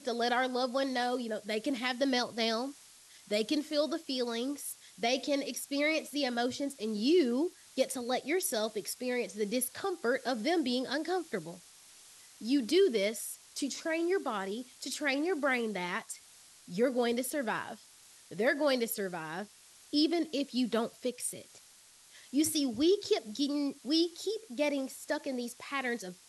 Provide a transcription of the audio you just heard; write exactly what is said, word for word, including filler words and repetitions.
to let our loved one know, you know, they can have the meltdown, they can feel the feelings, they can experience the emotions, and you get to let yourself experience the discomfort of them being uncomfortable. You do this to train your body, to train your brain that you're going to survive. They're going to survive, even if you don't fix it. You see, we keep getting, we keep getting stuck in these patterns of